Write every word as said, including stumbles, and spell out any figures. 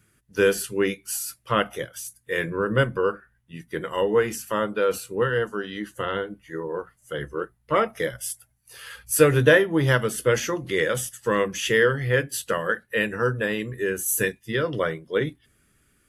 this week's podcast. And remember, you can always find us wherever you find your favorite podcast. So today we have a special guest from Share Head Start, and her name is Cynthia Langley.